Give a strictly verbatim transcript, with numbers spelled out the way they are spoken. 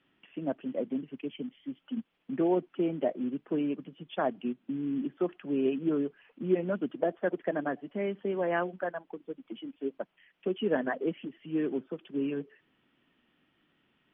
fingerprint identification system ndotenda iripo yekuti titsvage software iyoyo iyo inozotibatsira kuti kana mazita ese yaungana muconsolidation server tochirana F E C iyoyo software iyoyo